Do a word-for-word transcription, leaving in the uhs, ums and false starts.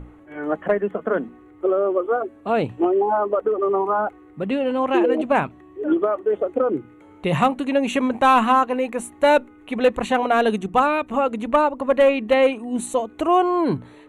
Makai tu Satron. Kalau Bazan. Oi. Mana baduk nora. Baduk nora na jubab. Jubab tu Satron. Te hang tu kinang isyam mentaha kani ke step ki boleh persyang mana ke jubab ha ke jubab kepada dai usok trun